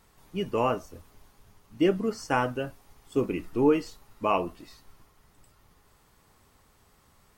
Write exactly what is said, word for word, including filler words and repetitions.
idosa debruçada sobre dois baldes.